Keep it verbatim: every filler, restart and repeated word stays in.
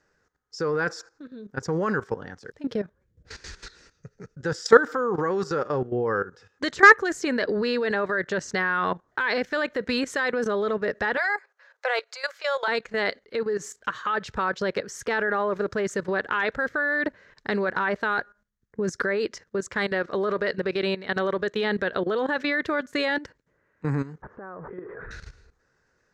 So that's mm-hmm. that's a wonderful answer. Thank you. The Surfer Rosa Award. The track listing that we went over just now, I feel like the B-side was a little bit better, but I do feel like that it was a hodgepodge, like it was scattered all over the place of what I preferred and what I thought was great was kind of a little bit in the beginning and a little bit at the end, but a little heavier towards the end. Mm-hmm. So